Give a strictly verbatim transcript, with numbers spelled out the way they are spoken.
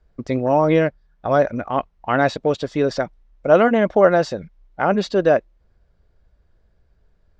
something wrong here? Am I, aren't I supposed to feel this out? But I learned an important lesson. I understood that